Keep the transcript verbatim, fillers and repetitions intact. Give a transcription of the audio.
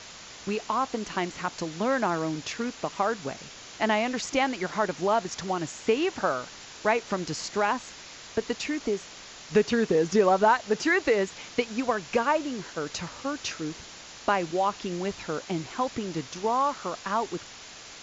We oftentimes have to learn our own truth the hard way. And I understand that your heart of love is to want to save her, right, from distress. But the truth is, the truth is, do you love that? The truth is that you are guiding her to her truth by walking with her and helping to draw her out with